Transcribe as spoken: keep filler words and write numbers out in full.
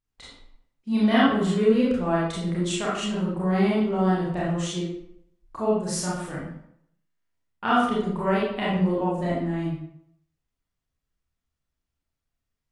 The amount was really applied to the construction of a grand line of battleship called the Suffren, after the great admiral of that name.